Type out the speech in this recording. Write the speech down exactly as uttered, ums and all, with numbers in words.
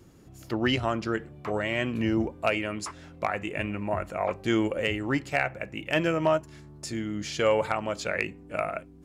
three hundred brand new items by the end of the month. I'll do a recap at the end of the month to show how much I uh,